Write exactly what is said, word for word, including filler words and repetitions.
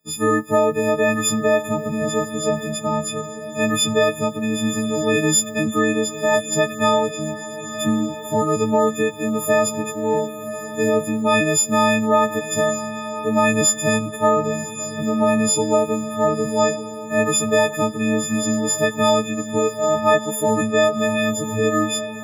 The short call that Anderson Bad Company is representing sponsor. Anderson Bad Company is using the latest and greatest hack technology to corner the market in the fastest world. They have the minus nine rocket tech, the minus ten carbon, and the minus eleven carbon light. Anderson Bad Company is using this technology to put a high-performing bat in the hands of hitters.